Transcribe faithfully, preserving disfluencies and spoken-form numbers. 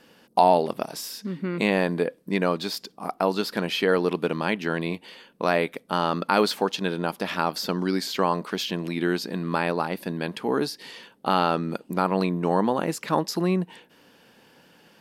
all of us. Mm-hmm. And, you know, just, I'll just kind of share a little bit of my journey. Like, um, I was fortunate enough to have some really strong Christian leaders in my life and mentors, um, not only normalize counseling,